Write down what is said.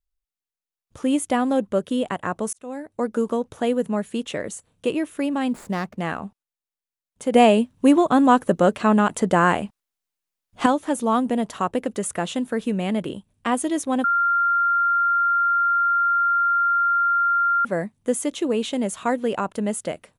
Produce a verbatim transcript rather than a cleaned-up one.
Please download Bookey at Apple Store or Google Play with more features. Get your free mind snack now. Today, we will unlock the book How Not to Die. Health has long been a topic of discussion for humanity, as it is one of However, the situation is hardly optimistic.